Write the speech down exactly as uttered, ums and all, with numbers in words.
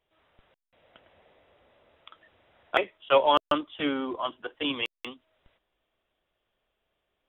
Okay, so on to, on to the theming.